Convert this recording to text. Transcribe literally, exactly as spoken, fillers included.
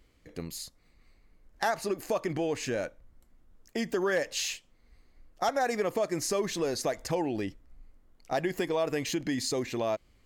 victims. Absolute fucking bullshit. Eat the rich. I'm not even a fucking socialist, like totally. I do think a lot of things should be socialized.